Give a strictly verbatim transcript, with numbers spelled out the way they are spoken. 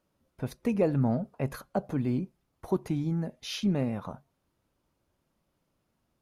Peuvent également être appelées protéines chimères.